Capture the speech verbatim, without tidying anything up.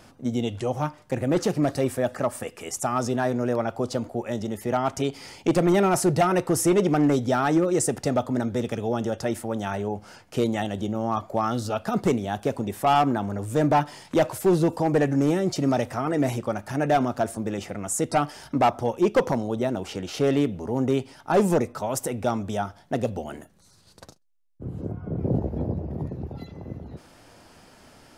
jijini Doha katika mechi ya kimataifa ya Krafiki. Stars inayonolewa na kocha mkuu Engin Firat itamenyana na Sudan Kusini Jumanne ijayo ya Septemba kumi na mbili katika uwanja wa taifa wa Nyayo. Kenya inajinoa kuanza kampeni yake ya kundi farm na Novemba ya kufuzu kombe la dunia nchini Marekani, Mexico na Canada mwaka elfu mbili ishirini na sita, ambapo iko pamoja na Ushelisheli, Burundi, Ivory Coast, Gambia na Gabon.